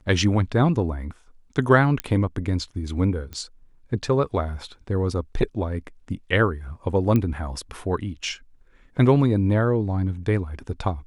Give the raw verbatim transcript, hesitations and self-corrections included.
As you went down the length, the ground came up against these windows, until at last there was a pit like the area of a London house before each, and only a narrow line of daylight at the top.